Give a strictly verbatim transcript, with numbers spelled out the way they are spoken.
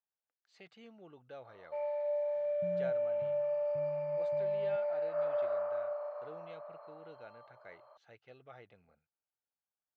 सेथि मुलुग दावहायाव, जार्मानी, अस्ट्रेलिया आरो निउजिलेन्डआ रौनियाफोरखौ रोगानो थाखाय साइखेल बाहायदोंमोन।